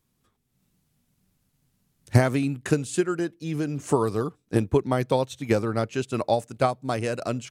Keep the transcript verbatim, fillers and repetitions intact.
Having considered it even further and put my thoughts together, not just an off the top of my head, unscripted